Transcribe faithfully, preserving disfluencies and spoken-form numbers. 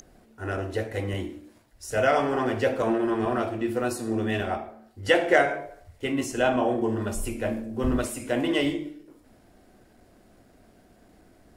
anaro jakka nyai sadaga mono nga jakka mono nga ona to difference mulo menaka jakka ken islam ma gonno mastikan gonno mastikan nyai